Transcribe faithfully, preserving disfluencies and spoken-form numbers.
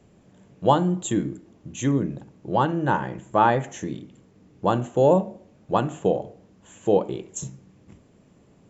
one two June one nine five three one four one four four eight